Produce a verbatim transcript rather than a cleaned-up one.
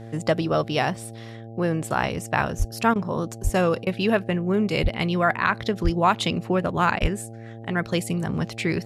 W L V S, wounds, lies, vows, strongholds. So if you have been wounded and you are actively watching for the lies and replacing them with truth,